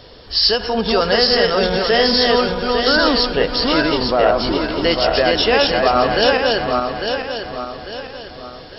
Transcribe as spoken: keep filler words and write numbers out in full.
să funcționeze în sensul înspre circumvalație. Deci pe aceeași bandă